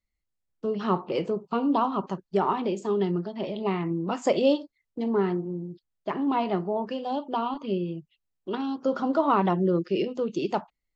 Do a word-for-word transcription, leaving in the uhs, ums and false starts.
Tôi học để tôi phấn đấu học thật giỏi để sau này mình có thể làm bác sĩ ấy. Nhưng mà chẳng may là vô cái lớp đó thì nó tôi không có hòa đồng được, kiểu tôi chỉ tập